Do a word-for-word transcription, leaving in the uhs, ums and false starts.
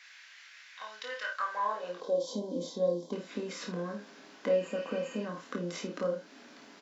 Although the amount in question is relatively small, there is a question of principle.